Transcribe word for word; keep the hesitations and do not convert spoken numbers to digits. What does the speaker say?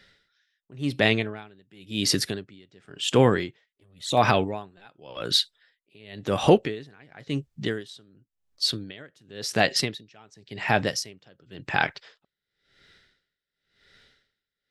When he's banging around in the Big East, it's going to be a different story. And we saw how wrong that was. And the hope is, and I, I think there is some some merit to this, that Samson Johnson can have that same type of impact.